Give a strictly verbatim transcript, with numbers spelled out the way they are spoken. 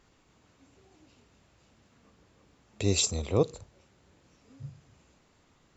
песня лед